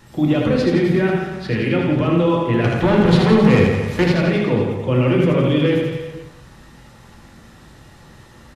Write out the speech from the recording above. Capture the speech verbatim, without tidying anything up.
cuya presidencia seguirá ocupando el actual presidente, César Rico, con Lorenzo Rodríguez